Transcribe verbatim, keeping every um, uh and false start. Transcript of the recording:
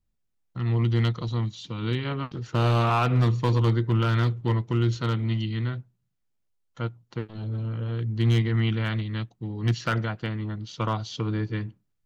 أنا مولود هناك أصلا في السعودية بس- فقعدنا الفترة دي كلها هناك، وأنا كل سنة بنيجي هنا. كانت آه، الدنيا جميلة يعني هناك، ونفسي أرجع تاني يعني الصراحة السعودية تاني.